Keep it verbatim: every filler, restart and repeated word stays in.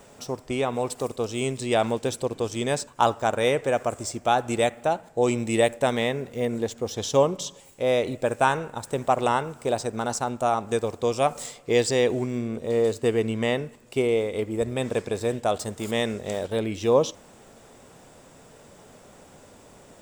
Sortir a molts tortosins i a moltes tortosines al carrer per a participar directa o indirectament en les processons eh, i per tant estem parlant que la Setmana Santa de Tortosa és eh, un esdeveniment que evidentment representa el sentiment eh, religiós,